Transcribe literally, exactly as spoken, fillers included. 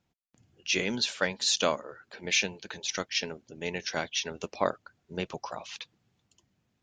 James Frank Starr commissioned the construction of the main attraction of the park, Maplecroft.